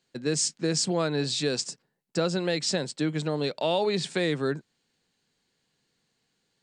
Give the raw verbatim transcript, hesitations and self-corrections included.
This this one is just doesn't make sense. Duke is normally always favored.